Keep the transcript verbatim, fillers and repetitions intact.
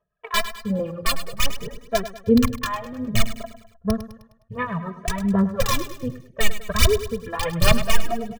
abzunehmen. Was, was ist das in einem, was, was, ja, was einem da so anzieht, da dran zu bleiben? Warum sagt man nicht,